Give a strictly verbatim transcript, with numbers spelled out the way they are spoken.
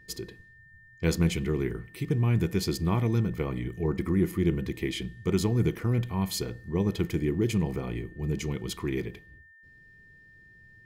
listed. As mentioned earlier, keep in mind that this is not a limit value or degree of freedom indication, but is only the current offset relative to the original value when the joint was created.